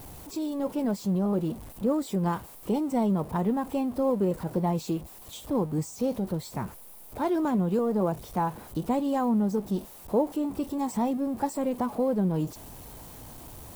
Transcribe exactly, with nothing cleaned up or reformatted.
チーノ家の死により、領主が現在のパルマ県東部へ拡大し、首都をブッセートとした。パルマの領土は北、イタリアを除き、封建的な細分化された法土の一